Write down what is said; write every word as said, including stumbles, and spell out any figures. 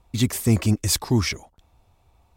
Strategic thinking is crucial.